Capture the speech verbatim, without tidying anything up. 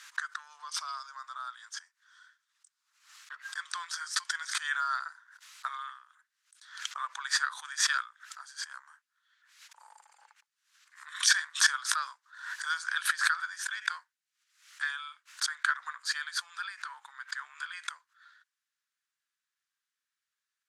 que tú vas a demandar a alguien, ¿sí? Entonces tú tienes que ir a, al, a la policía judicial, así se llama. O, sí, sí, al estado. Entonces el fiscal de distrito, él se encarga, bueno, si él hizo un delito o cometió un delito,